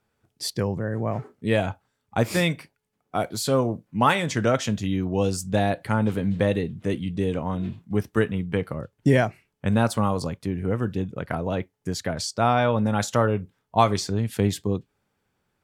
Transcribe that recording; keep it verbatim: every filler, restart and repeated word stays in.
still very well. Yeah. I think, uh, so my introduction to you was that kind of embedded that you did on with Brittany Bickart. Yeah. And that's when I was like, dude, whoever did, like, I like this guy's style. And then I started, obviously, Facebook,